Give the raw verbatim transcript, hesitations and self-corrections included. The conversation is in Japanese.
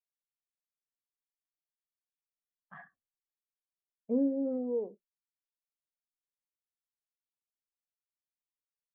あ、うーん。